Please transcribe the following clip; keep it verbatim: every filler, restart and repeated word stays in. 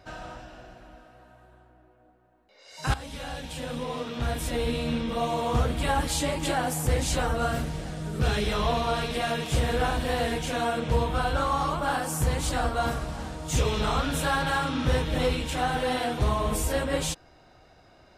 اگر که حرمت این بارگه شکسته شود و یا اگر که ره کرب و بلا بسته شود، چونان زنم به پیکر قاسم